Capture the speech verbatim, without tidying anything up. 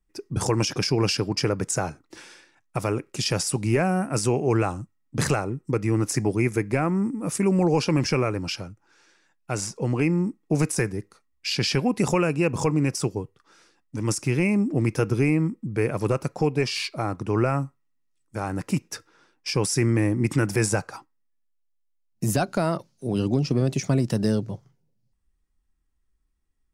בכל מה שקשור לשירות שלה בצה"ל. אבל כשהסוגיה הזו עולה, בכלל, בדיון הציבורי, וגם אפילו מול ראש הממשלה למשל, אז אומרים, ובצדק, ששירות יכול להגיע בכל מיני צורות, ומזכירים ומתהדרים בעבודת הקודש הגדולה והענקית שעושים מתנדבי זק"א. זק"א הוא ארגון שבאמת יש מה להתהדר בו.